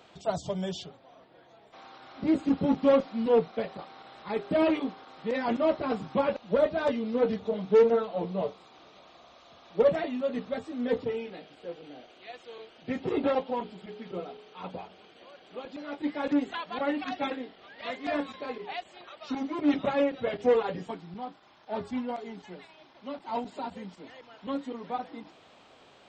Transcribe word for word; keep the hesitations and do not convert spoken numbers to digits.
transformation. These people don't know better. I tell you, they are not as bad whether you know the convener or not. Whether you know the person making ninety-seven naira. Yes, sir. The thing don't come to fifty dollars. Abba. Logically, politically, economically, should you be buying petrol at the point? Not ulterior interest, not Hausa's interest, not Yoruba's interest.